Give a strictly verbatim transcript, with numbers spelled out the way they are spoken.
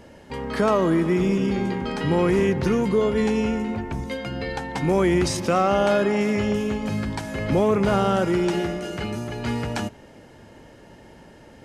Kao i vi, moji drugovi, moji stari mornari,